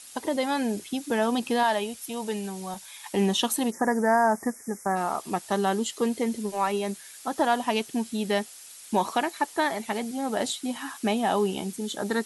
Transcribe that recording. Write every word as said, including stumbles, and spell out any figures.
فاكرة دايما في برامج كده على يوتيوب انه ان الشخص اللي بيتفرج ده طفل فما تطلعلوش كونتنت معين او تطلعله حاجات مفيدة. مؤخرا حتى الحاجات دي ما بقاش ليها حماية قوي، يعني انت مش قادرة